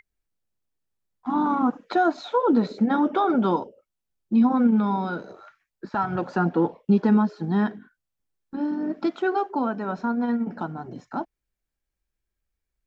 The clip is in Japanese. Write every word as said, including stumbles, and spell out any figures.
ああ、じゃあそうですね。ほとんど日本のさんろくさんと似てますね。えーで、中学校はではさんねんかんなんですか？